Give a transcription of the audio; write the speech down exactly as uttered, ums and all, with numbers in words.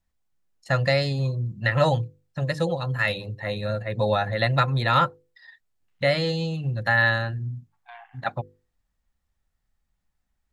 Xong cái nặng luôn. Xong cái xuống một ông thầy thầy thầy bùa, thầy lang băm gì đó, cái người ta đập một